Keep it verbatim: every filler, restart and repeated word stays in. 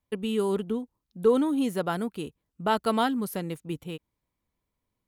عربی و اردو دونوں ہی زبانوں کے باکمال مصنف بھی تھے۔